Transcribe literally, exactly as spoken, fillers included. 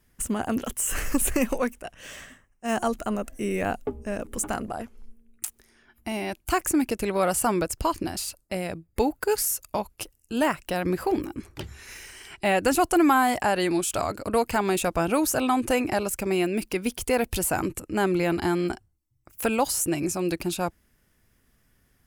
som har ändrats sen jag åkte. Allt annat är på standby. Eh, tack så mycket till våra samarbetspartners eh, Bokus och Läkarmissionen. Eh, den tjugoåttonde maj är det ju mors dag och då kan man ju köpa en ros eller någonting, eller så kan man ge en mycket viktigare present, nämligen en förlossning som du kan köpa